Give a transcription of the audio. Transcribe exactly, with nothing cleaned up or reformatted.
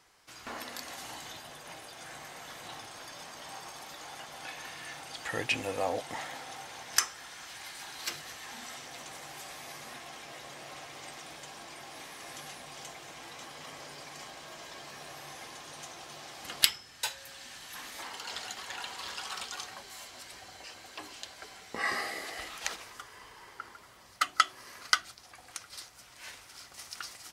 It's purging it out.